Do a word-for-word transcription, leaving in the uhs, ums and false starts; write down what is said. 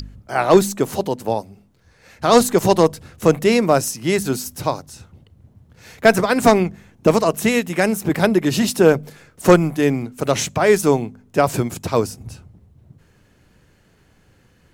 herausgefordert waren. Herausgefordert von dem, was Jesus tat. Ganz am Anfang, da wird erzählt die ganz bekannte Geschichte von, den, von der Speisung der fünftausend.